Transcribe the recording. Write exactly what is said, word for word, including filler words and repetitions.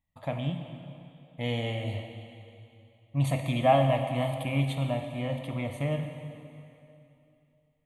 que a mí, eh, mis actividades, las actividades que he hecho, las actividades que voy a hacer.